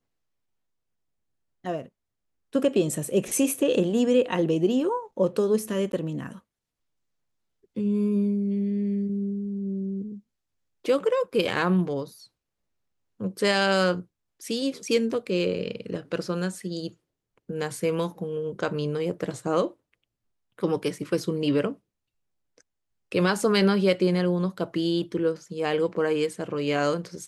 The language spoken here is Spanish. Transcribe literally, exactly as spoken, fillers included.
A ver, ¿tú qué piensas? ¿Existe el libre albedrío o todo está determinado? Mm, yo creo que ambos. O sea, sí siento que las personas sí nacemos con un camino ya trazado, como que si fuese un libro, que más o menos ya tiene algunos capítulos y algo por ahí desarrollado, entonces